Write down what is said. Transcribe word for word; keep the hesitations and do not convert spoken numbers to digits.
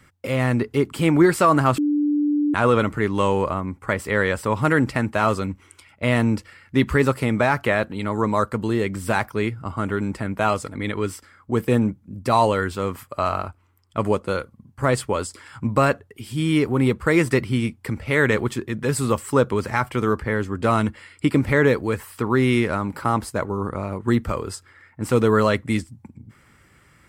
and it came. We were selling the house. I live in a pretty low um, price area, so one hundred ten thousand dollars. And the appraisal came back at, you know, remarkably exactly one hundred ten thousand dollars. I mean, it was within dollars of uh, of what the price was. But he, when he appraised it, he compared it, which it, this was a flip. It was after the repairs were done. He compared it with three um, comps that were uh, repos. And so there were like these